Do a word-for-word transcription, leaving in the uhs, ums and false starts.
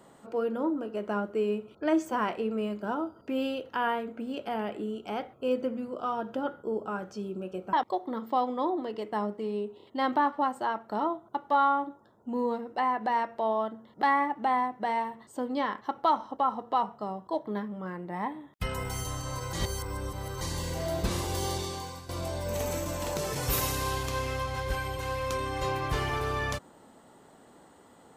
bồi nô mấy cái tàu thì lấy xài email có b i b l e at a w r dot org mấy cái tàu cúc nó phong nô mấy cái tàu thì nam ba WhatsApp có apong mùa ba ba pon ba ba ba số nhà hấp bò hấp bò hấp bò có cúc nàng màn ra